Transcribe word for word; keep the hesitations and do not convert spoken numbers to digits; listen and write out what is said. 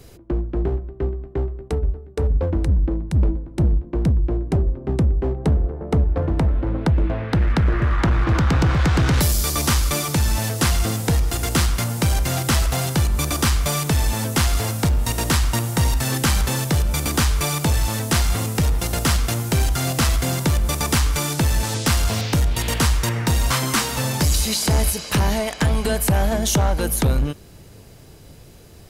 去下次拍安个赞，刷个存。